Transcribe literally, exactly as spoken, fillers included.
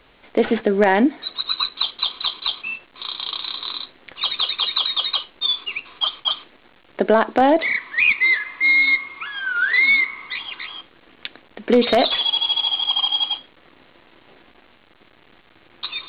This is the wren. The blackbird. The blue tit.